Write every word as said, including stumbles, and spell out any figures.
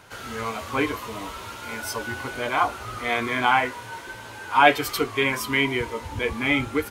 you know, and I played it for him. And so we put that out. And then I, I just took Dance Mania, the, that name with